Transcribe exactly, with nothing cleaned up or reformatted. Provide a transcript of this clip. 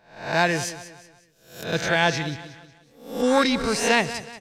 That is a tragedy. forty percent.